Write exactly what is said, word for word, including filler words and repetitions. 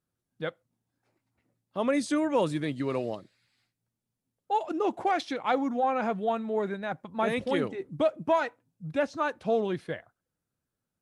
Yep. How many Super Bowls do you think you would have won? Oh, no question. I would want to have won more than that. But my Thank point you. Is, but but that's not totally fair.